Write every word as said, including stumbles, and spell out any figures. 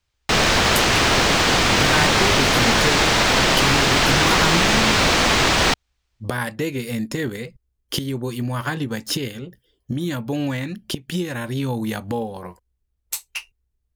Bar dege Entebbe kiyubo i mwaka alip acel mia abongwen ki pyera aryo wiye aboro.